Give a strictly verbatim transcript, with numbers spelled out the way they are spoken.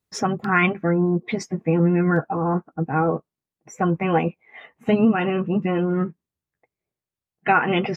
sometimes where you piss the family member off about something, like, say you might have even gotten into